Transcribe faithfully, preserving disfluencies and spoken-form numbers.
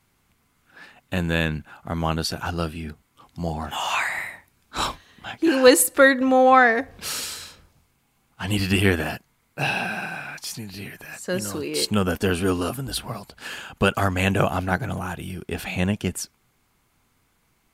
And then Armando said, I love you more. More. Oh, my God. He whispered more. I needed to hear that. Uh, I just needed to hear that. So you know, sweet. Just know that there's real love in this world. But Armando, I'm not going to lie to you. If Hannah gets